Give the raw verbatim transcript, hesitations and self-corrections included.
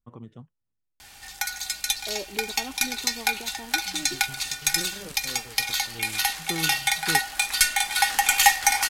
En combien de temps? Euh, le drama, combien de temps on regarde par jour?